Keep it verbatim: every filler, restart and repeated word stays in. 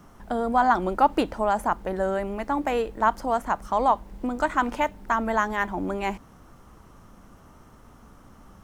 เออวันหลังมึงก็ปิดโทรศัพท์ไปเลยมึงไม่ต้องไปรับโทรศัพท์เขาหรอกมึงก็ทำแค่ตามเวลางานของมึงไง